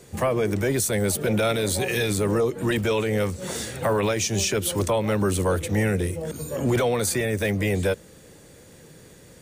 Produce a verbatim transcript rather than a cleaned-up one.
Probably the biggest thing that's been done is is a re- rebuilding of our relationships with all members of our community. We don't want to see anything being done.